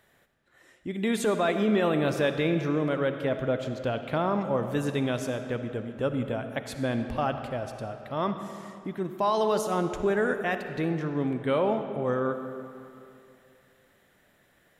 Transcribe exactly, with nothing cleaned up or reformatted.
You can do so by emailing us at danger room at red cat productions dot com or visiting us at w w w dot x men podcast dot com. You can follow us on Twitter at danger room go or